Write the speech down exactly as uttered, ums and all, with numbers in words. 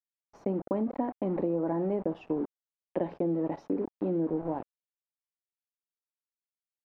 Se encuentra en Rio Grande do Sul, región de Brasil y en Uruguay.